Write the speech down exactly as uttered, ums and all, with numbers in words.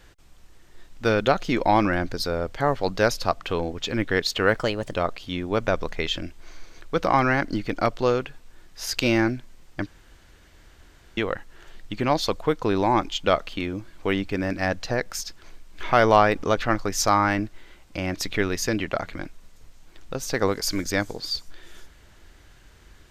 The DocQ on-ramp is a powerful desktop tool which integrates directly with the DocQ web application. With the on-ramp, you can upload, scan, and viewer. You can also quickly launch DocQ, where you can then add text, highlight, electronically sign, and securely send your document. Let's take a look at some examples.